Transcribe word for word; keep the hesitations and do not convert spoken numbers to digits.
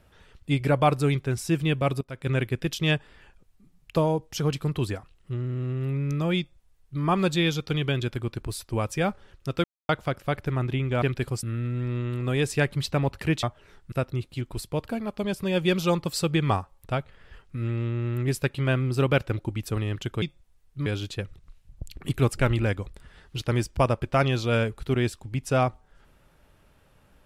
i gra bardzo intensywnie, bardzo tak energetycznie, to przychodzi kontuzja. No i mam nadzieję, że to nie będzie tego typu sytuacja. Natomiast fakt, fakt, faktem Andringa tych os- no jest jakimś tam odkryciem ostatnich kilku spotkań, natomiast no ja wiem, że on to w sobie ma, tak? Jest taki mem z Robertem Kubicą, nie wiem czy kojarzycie, i klockami Lego, że tam jest, pada pytanie, że który jest Kubica,